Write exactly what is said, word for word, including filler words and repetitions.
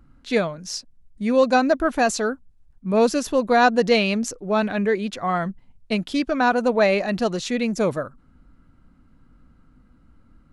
Jones, you will gun the professor. Moses will grab the dames, one under each arm, and keep him out of the way until the shooting's over.